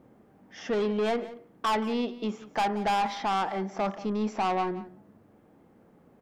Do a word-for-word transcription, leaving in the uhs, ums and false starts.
Shui Lian, Ali Iskandar Shah and Surtini Sarwan.